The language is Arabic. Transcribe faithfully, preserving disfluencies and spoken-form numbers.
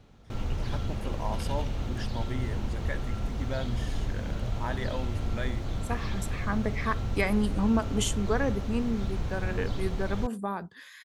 التحكم في الأعصاب مش طبيعي، وذكاء تكتيكي بقى مش آه، عالي أوي، مش قليل. صح صح، عندك حق. يعني هما مش مجرد اتنين بيتدر... بيتدربوا في بعض،